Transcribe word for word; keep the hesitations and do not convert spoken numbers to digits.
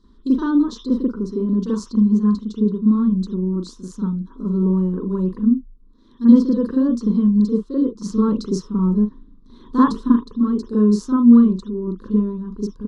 He found much difficulty in adjusting his attitude of mind towards the son of a lawyer at Wakeham, and it had occurred to him that if Philip disliked his father, that fact might go some way toward clearing up his